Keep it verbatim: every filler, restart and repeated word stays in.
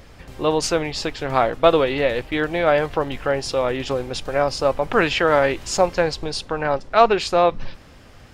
Level seventy-six or higher. By the way, yeah, if you're new, I am from Ukraine, so I usually mispronounce stuff. I'm pretty sure I sometimes mispronounce other stuff.